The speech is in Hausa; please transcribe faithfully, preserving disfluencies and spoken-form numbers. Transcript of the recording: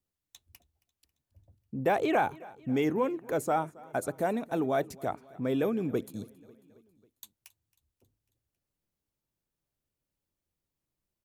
Da'ira mai ruwan ƙasa a tsakanin alwatika mai launin baƙi.